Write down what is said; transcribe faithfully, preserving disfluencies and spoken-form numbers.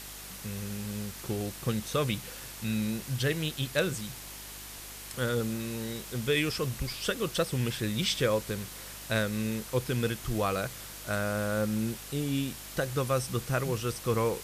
ku końcowi. Jamie i Elsie, wy już od dłuższego czasu myśleliście o tym, o tym rytuale i tak do was dotarło, że skoro